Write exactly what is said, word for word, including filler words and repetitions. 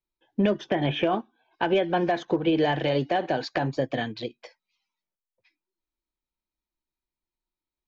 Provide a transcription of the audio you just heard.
No obstant això, aviat van descobrir la realitat dels camps de trànsit.